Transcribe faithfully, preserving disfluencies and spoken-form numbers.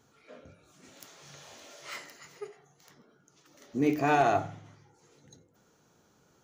นี่ค่ะ